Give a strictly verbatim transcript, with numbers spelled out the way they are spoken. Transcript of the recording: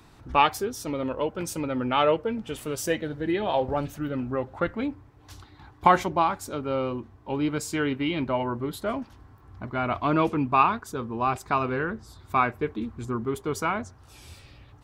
boxes. Some of them are open, some of them are not open. Just for the sake of the video, I'll run through them real quickly. Partial box of the Oliva Serie V and Dolo Robusto. I've got an unopened box of the Las Calaveras five fifty, which is the Robusto size.